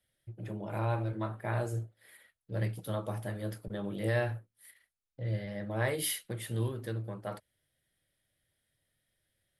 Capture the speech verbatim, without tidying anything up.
onde eu morava, era uma casa. Agora aqui estou no apartamento com a minha mulher. É, mas continuo tendo contato